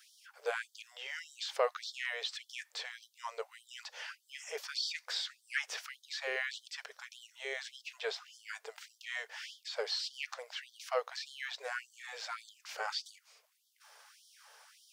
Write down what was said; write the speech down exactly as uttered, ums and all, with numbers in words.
that the news focus areas to get to the one that we want. If there's six or eight focus areas you typically don't use, you can just hide them from you. So cycling through the focus areas now is a lot faster.